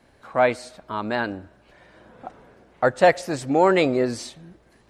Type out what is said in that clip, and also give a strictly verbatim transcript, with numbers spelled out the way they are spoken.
Christ. Amen. Our text this morning is